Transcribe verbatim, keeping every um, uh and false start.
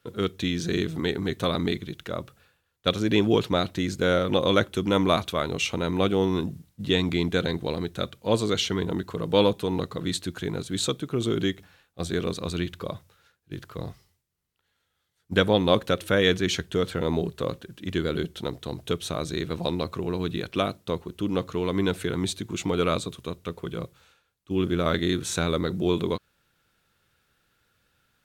öt-tíz év, még, még talán még ritkább. Tehát az idén volt már tíz, de a legtöbb nem látványos, hanem nagyon gyengén dereng valami. Tehát az az esemény, amikor a Balatonnak a víztükrén ez visszatükröződik, azért az, az ritka. ritka. De vannak, tehát feljegyzések történelem óta, idő előtt, nem tudom, több száz éve vannak róla, hogy ilyet láttak, hogy tudnak róla, mindenféle misztikus magyarázatot adtak, hogy a túlvilági szellemek boldogak.